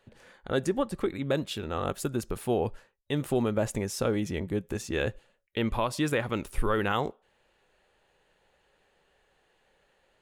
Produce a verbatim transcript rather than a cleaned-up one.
And I did want to quickly mention, and I've said this before, inform investing is so easy and good this year. In past years, they haven't thrown out